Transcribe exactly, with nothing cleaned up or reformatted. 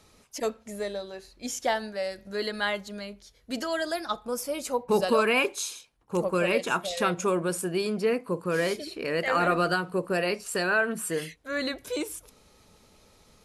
Çok güzel olur. İşkembe, böyle mercimek. Bir de oraların atmosferi çok güzel. Kokoreç. Kokoreç. Kokoreç Akşam severim. çorbası deyince kokoreç. Evet, Evet. arabadan kokoreç sever misin? Böyle pis